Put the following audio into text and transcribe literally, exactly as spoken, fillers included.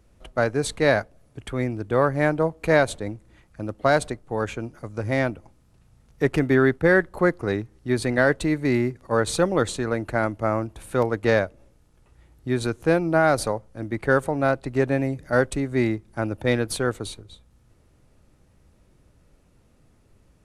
by this gap between the door handle casting and the plastic portion of the handle. It can be repaired quickly using R T V or a similar sealing compound to fill the gap. Use a thin nozzle and be careful not to get any R T V on the painted surfaces.